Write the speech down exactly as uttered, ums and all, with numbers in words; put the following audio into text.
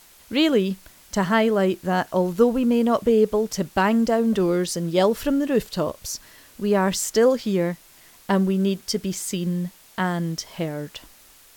Really, to highlight that although we may not be able to bang down doors and yell from the rooftops, we are still here and we need to be seen and heard.